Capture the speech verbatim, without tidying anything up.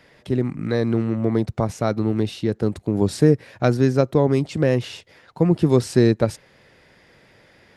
que ele, né, num momento passado não mexia tanto com você, às vezes atualmente mexe. Como que você tá